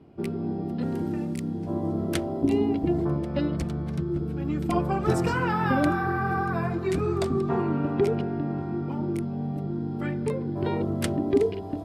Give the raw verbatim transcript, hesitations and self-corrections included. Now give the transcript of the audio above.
When you fall from the sky, you